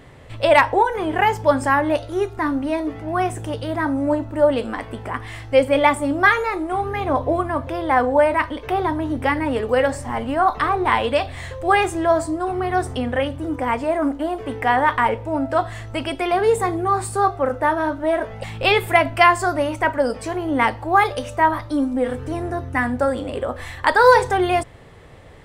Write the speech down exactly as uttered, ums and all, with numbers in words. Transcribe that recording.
Era una irresponsable y también pues que era muy problemática. Desde la semana número uno que la güera, que la mexicana y el güero salió al aire, pues los números en rating cayeron en picada al punto de que Televisa no soportaba ver el fracaso de esta producción en la cual estaba invirtiendo tanto dinero. A todo esto les